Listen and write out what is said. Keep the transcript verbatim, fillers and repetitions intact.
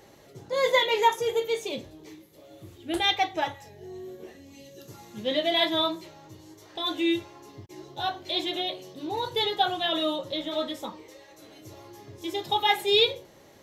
Deuxième exercice difficile. Je me mets à quatre pattes. Je vais lever la jambe. Tendue. Hop, et je vais monter le talon vers le haut et je redescends. Si c'est trop facile,